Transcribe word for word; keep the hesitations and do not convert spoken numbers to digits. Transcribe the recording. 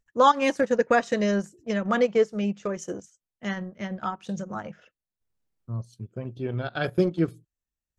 long answer to the question is, you know, money gives me choices and, and options in life. Awesome. Thank you. And I think you've